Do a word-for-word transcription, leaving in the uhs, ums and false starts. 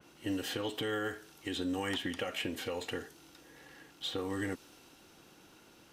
in the filter is a noise reduction filter. So we're going to